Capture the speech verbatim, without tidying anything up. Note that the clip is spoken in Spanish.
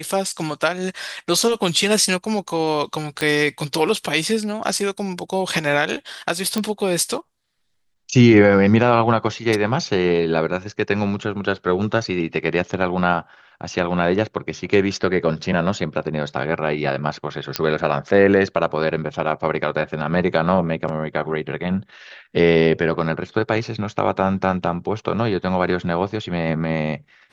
tarifas como tal, no solo con China, sino como, co- como que con todos los países, ¿no? Ha sido como un poco general. ¿Has visto un poco de esto? Sí, eh, he mirado alguna cosilla y demás. Eh, la verdad es que tengo muchas, muchas preguntas y te quería hacer alguna, así alguna de ellas, porque sí que he visto que con China, ¿no? Siempre ha tenido esta guerra y además, pues eso, sube los aranceles para poder empezar a fabricar otra vez en América, ¿no? Make America Great Again. Eh, pero con el resto de países no estaba tan, tan, tan puesto, ¿no? Yo tengo varios negocios y me, me,